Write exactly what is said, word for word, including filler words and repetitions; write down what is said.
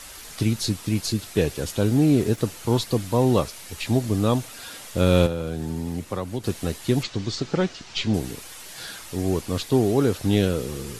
тридцать — тридцать пять. Остальные это просто балласт. Почему бы нам э, не поработать над тем, чтобы сократить? Почему нет? Вот, на что Олев мне